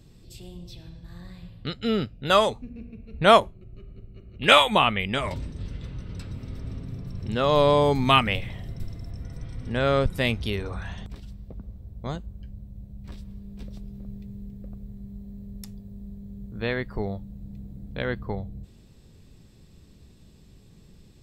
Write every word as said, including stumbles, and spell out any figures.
Change your mind. Mm-mm. No. No. No, mommy, no. No, mommy. No, thank you. What? Very cool. Very cool.